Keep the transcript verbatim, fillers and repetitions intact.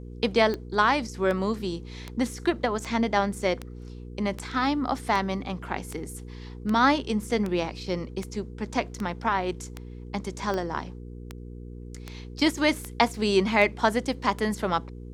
If their lives were a movie, the script that was handed down said, "In a time of famine and crisis, my instant reaction is to protect my pride and to tell a lie." Just as we inherit positive patterns from our